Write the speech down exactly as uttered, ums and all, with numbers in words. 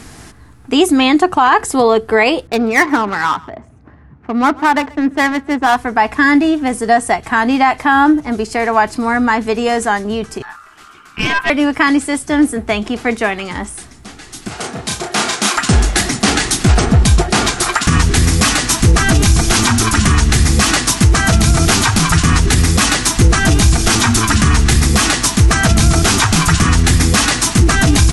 These Manta clocks will look great in your home or office. For more products and services offered by Condi, visit us at condi dot com and be sure to watch more of my videos on YouTube. I'm Brittany with Condi Systems, and thank you for joining us.